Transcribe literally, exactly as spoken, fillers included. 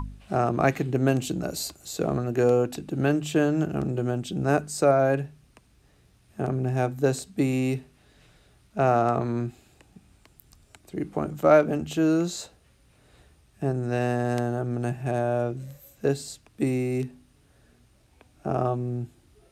um, I can dimension this. So I'm going to go to dimension, and I'm going to dimension that side, and I'm going to have this be um, three point five inches, and then I'm going to have this be um,